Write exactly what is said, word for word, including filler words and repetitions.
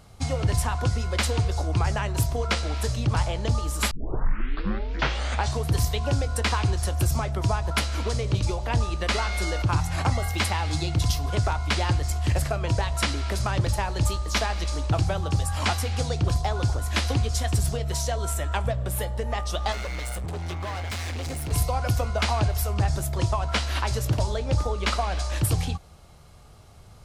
On the top would be rhetorical. My nine is portable to keep my enemies. I cause disfigurement to cognitive, that's my prerogative. When in New York I need a Glock to live house, I must retaliate to true hip-hop reality. It's coming back to me, cause my mentality is tragically irrelevant. Articulate with eloquence, through your chest is where the shell is sent. I represent the natural elements, so put your guard up. Niggas been started from the art of some rappers play harder. I just parlay and pull your card up, so keep